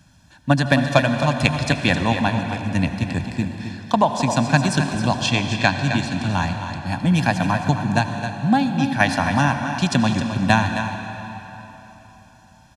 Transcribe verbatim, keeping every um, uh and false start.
มันจะเป็น fundamental tech ที่จะเปลี่ยนโลกใหม่ของอินเทอร์เน็ตที่เกิดขึ้นเขาบอกสิ่งสำคัญที่สุดของบล็อกเชนคือการที่ decentralized นะฮะไม่มีใครสามารถควบคุมได้ไม่มีใครสามารถที่จะมาหยุดคุณได้